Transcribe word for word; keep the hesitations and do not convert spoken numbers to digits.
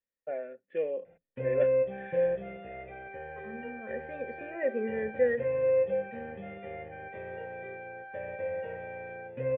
呃，就没了。哦，是是因为平时就是。